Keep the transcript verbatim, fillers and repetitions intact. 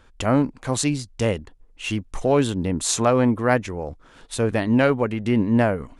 Don't, 'cause he's dead. She poisoned him slow and gradual, so that nobody didn't know.